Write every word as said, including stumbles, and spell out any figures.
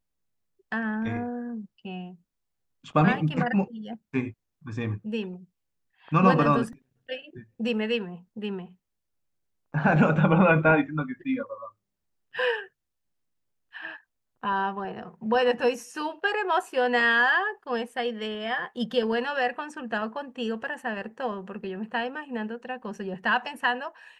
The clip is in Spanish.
Eh, Ah, ok. pues para mí Ay, qué es como, maravilla. sí, decime. Dime. No, no, Bueno, perdón. entonces, sí, Sí. dime, dime, dime. Ah, no, está- perdón, estaba diciendo que siga, perdón. Ah, bueno. Bueno, estoy súper emocionada con esa idea y qué bueno haber consultado contigo para saber todo, porque yo me estaba imaginando otra cosa. Yo estaba pensando